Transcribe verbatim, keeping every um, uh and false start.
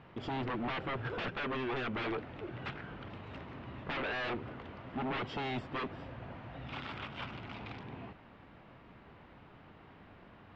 Cheese McMuffin, I mean hamburger. Probably add a few more cheese sticks.